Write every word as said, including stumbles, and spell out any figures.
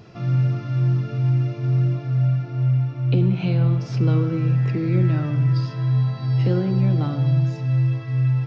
Inhale slowly through your nose, filling your lungs.